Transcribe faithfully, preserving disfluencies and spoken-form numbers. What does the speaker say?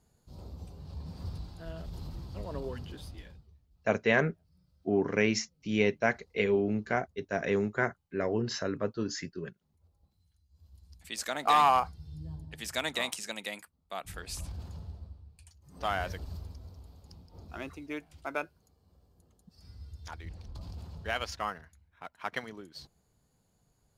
Uh, I don't want to ward just yet. Tartean, Urreiztietak ehunka eta ehunka lagun salbatu zituen. If he's gonna gank, uh, if he's gonna gank, he's gonna gank bot first. Sorry, Isaac. I'm anything, dude. My bad. Nah, dude. We have a Skarner. How, how can we lose?